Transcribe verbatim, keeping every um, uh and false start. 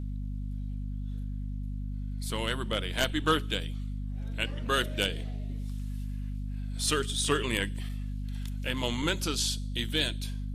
So everybody, happy birthday. Happy birthday. Certainly a, a momentous event